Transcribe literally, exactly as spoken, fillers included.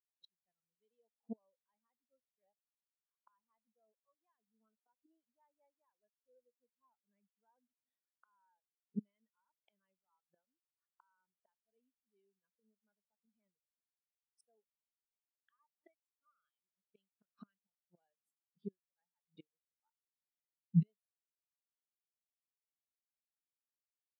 she said on the video, quote, I had to go strip. I had to go, oh yeah, you want to fuck me? Yeah, yeah, yeah, let's go to this hotel. And I drugged uh, men up and I robbed them. Um, that's what I used to do. Nothing was motherfucking handed to me. So at the time, I think her context was, here's what I had to do to survive. This